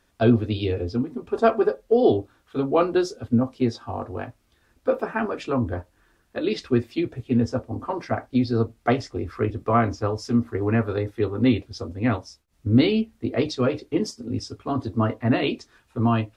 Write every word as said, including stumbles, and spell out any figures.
over the years, and we can put up with it all for the wonders of Nokia's hardware. But for how much longer? At least with few picking this up on contract, users are basically free to buy and sell SIM-free whenever they feel the need for something else. Me, the eight oh eight instantly supplanted my N eight for my